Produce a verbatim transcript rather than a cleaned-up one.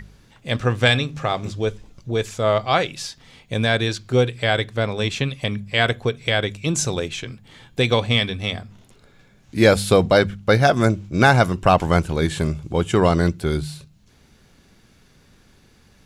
and preventing problems with, with uh, ice. And that is good attic ventilation and adequate attic insulation. They go hand in hand. Yes, so by by having not having proper ventilation, what you run into is